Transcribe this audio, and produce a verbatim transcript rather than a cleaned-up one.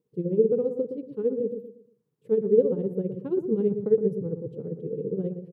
doing, but also take time to try to realize, like, how's my partner's marble jar doing? Like,